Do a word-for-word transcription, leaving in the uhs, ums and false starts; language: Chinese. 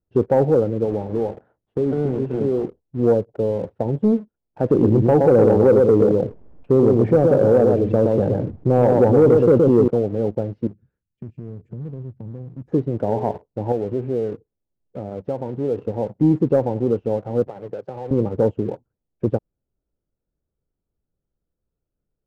就包括了那个网络，所以其实是我的房租它就已经包括了网络的费用，所以我不需要再额外的去交钱。那网络的设计跟我没有关系，就是全部都是房东一次性搞好，然后我就是呃交房租的时候，第一次交房租的时候，他会把那个账号密码告诉我，就这样。